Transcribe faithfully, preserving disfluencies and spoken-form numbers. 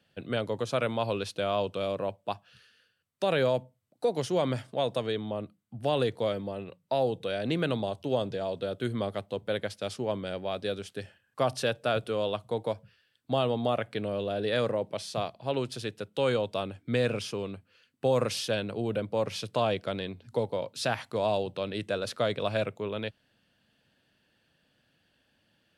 Meidän koko sarjan mahdollistaja Auto Eurooppa tarjoaa koko Suomen valtavimman valikoiman autoja ja nimenomaan tuontiautoja. Tyhmää katsoa pelkästään Suomeen, vaan tietysti katseet täytyy olla koko maailman markkinoilla. Eli Euroopassa haluatko sitten Toyotan, Mersun, Porschen, uuden Porsche Taycanin, koko sähköauton itsellesi kaikilla herkuilla, niin